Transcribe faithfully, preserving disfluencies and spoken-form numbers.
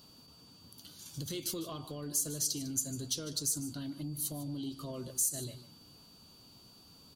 The faithful are called Celestians, and the church is sometimes informally called Cele.